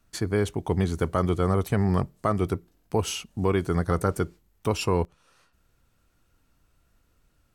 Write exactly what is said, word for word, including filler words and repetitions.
τις ιδέες που κομίζετε πάντοτε. Αναρωτιέμαι πάντοτε πώς μπορείτε να κρατάτε τόσο